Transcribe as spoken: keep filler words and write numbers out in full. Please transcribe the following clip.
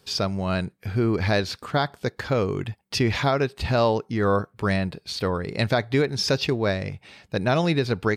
someone who has cracked the code to how to tell your brand story. In fact, do it in such a way that not only does it break